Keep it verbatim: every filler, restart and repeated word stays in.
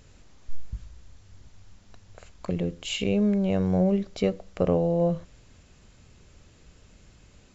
включи мне мультик про